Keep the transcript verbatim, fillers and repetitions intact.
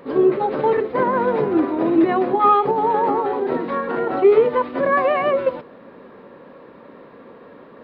Um confortando o meu amor, diga pra ele